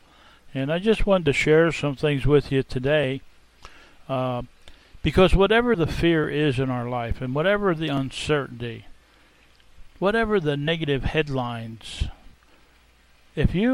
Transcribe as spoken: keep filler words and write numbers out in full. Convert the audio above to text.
And I just wanted to share some things with you today. Uh, because whatever the fear is in our life, and whatever the uncertainty, whatever the negative headlines, if you